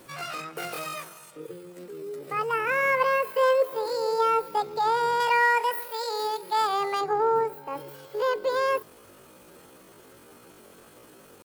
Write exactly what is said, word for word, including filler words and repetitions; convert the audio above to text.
Palabras sencillas te quiero decir que me gustas de pies.